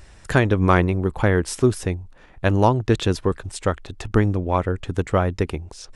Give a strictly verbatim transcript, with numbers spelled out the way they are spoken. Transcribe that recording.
This kind of mining required sluicing, and long ditches were constructed to bring the water to the dry diggings.